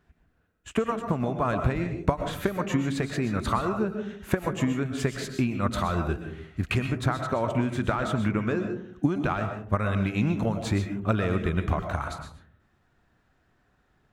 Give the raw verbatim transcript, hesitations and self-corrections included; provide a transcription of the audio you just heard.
Støt os på MobilePay, box femogtyve seks enogtredive, femogtyve seks enogtredive. Et kæmpe tak skal også lyde til dig, som lytter med. Uden dig var der nemlig ingen grund til at lave denne podcast.